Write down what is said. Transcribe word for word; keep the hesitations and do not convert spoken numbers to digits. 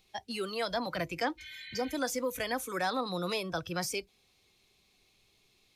i Unió Democràtica ja han fet la seva ofrena floral al monument del que va ser